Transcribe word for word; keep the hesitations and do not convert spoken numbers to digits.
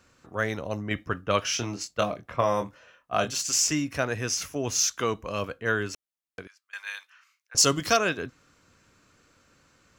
rain on me productions dot com, uh, just to see kind of his full scope of areas that he's been in. And so we kind of